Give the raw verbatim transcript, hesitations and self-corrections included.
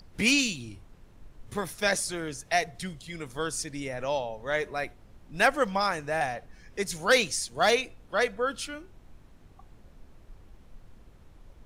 be professors at Duke University at all, right? Like, never mind that. It's race, right? Right, Bertram?